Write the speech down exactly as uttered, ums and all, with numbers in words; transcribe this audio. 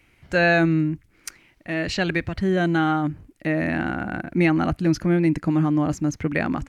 eh, Källbypartierna eh, menar att Lunds kommun inte kommer ha några som helst problem att